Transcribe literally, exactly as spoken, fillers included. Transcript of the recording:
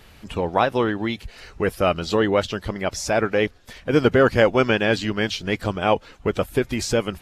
into a rivalry week with uh, Missouri Western coming up Saturday. And then the Bearcat women, as you mentioned, they come out with a fifty-seven